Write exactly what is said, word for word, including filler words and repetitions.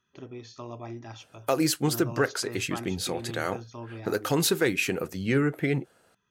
At least once the Brexit issue has been sorted out, that the conservation of the European